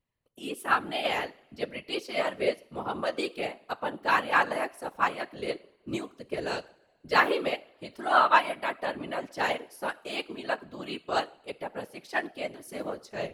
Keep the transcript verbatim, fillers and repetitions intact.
ई सामने आयल जे ब्रिटिश एयरवेज मोहम्मदीके अपन कार्यालयक सफाइक लेल नियुक्त केलक, जाहिमे हिथरो हवाई अड्डा टर्मिनल चारि सँ एक मीलक दूरी पर एकटा प्रशिक्षण केंद्र सेहो छै।